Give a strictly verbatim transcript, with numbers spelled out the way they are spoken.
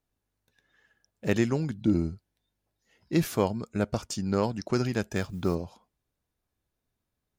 Elle est longue de et forme la partie nord du quadrilatère d'Or.